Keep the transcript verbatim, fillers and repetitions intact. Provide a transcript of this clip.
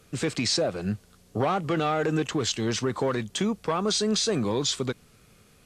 fifty-seven, Rod Bernard and the Twisters recorded two promising singles for the